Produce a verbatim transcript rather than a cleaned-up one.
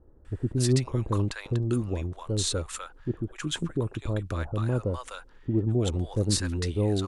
The sitting room contained only one sofa, which was frequently occupied by her mother, who was more than seventy years